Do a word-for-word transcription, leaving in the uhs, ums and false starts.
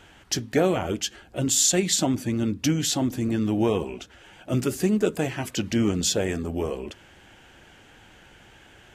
to go out and say something and do something in the world. And the thing that they have to do and say in the world